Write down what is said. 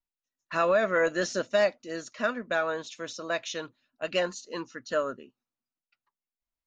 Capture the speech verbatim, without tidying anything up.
However, this effect is counterbalanced for selection against infertility.